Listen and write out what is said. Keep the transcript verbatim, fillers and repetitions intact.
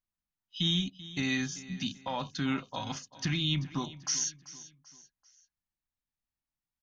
He is the author of three books.